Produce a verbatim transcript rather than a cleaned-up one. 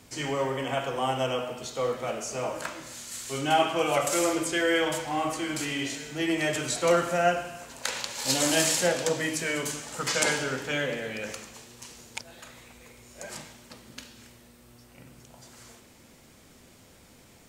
See where we're going to have to line that up with the starter pad itself. We've now put our filler material onto the leading edge of the starter pad, and our next step will be to prepare the repair area.